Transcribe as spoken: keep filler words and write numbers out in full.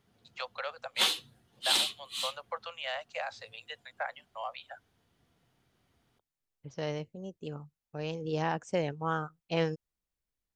yo creo que también da un montón de oportunidades que hace veinte, treinta años no había. Eso es definitivo. Hoy en día accedemos a, en